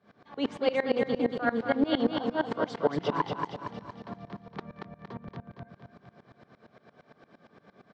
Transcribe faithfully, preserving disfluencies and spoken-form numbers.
Weeks later, Nikki confirmed the name of the firstborn child.